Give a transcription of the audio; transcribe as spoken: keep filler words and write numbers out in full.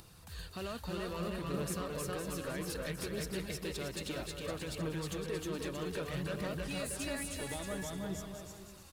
हालात होने वालों की व्यवस्था और गन्स राइट्स एक्टिविस्ट ने एहतजाज किया। प्रोटेस्ट में मौजूद एक नौजवान का कहना था कि